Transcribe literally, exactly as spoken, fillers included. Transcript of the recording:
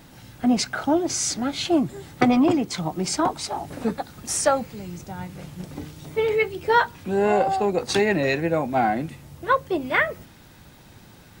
And his colour's smashing. And he nearly tore my socks off. I'm so pleased, Ivy. Finish with your cup? Yeah, I've still got tea in here, if you don't mind. Helping now.